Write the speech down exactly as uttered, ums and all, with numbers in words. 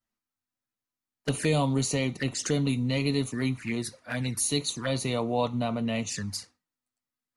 The film received extremely negative reviews, earning six Razzie Award nominations.